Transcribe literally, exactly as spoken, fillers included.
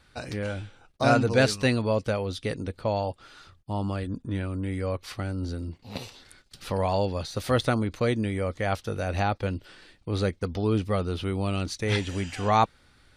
Yeah. Uh, the best thing about that was getting to call all my, you know, New York friends, and for all of us. The first time we played New York after that happened, it was like the Blues Brothers. We went on stage, we dropped